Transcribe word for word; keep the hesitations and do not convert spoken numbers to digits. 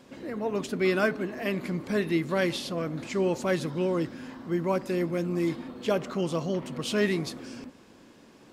In what looks to be an open and competitive race, I'm sure Phase of Glory will be right there when the judge calls a halt to proceedings.